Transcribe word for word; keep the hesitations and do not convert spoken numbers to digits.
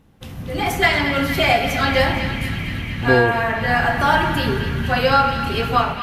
The next slide I'm going to share is on the, uh, the authority for your B T A form.